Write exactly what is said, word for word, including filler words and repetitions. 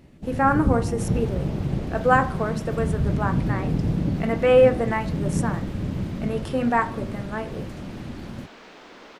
He found the horses speedily, a black horse that was of the Black Knight, and a bay of the Knight of the Sun, and he came back with them lightly.